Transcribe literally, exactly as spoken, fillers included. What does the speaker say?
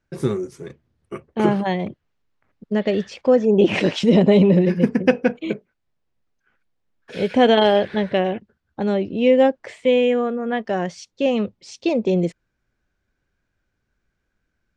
そうなんですね。あ、はい。なんか一個人で行くわけではないので、別に。え、ただ、なんか、あの、留学生用のなんか試験、試験って言うんです